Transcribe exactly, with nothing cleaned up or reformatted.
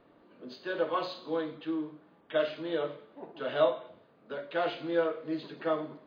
Instead of us going to Kashmir to help, that Kashmir needs to come